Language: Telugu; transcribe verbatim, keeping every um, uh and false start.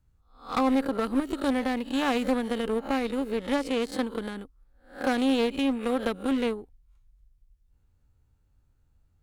ఆమెకు బహుమతి కొనడానికి ఐదు వందల రూపాయలు విత్డ్రా చేయొచ్చు అనుకున్నాను, కానీ ఏటీఎంలో డబ్బులు లేవు.